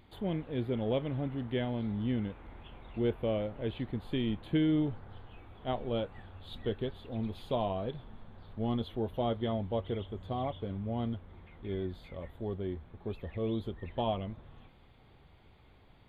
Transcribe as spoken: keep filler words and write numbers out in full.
This one is an eleven hundred gallon unit with, uh, as you can see, two outlet spigots on the side. One is for a five gallon bucket at the top, and one is uh, for the, of course, the hose at the bottom.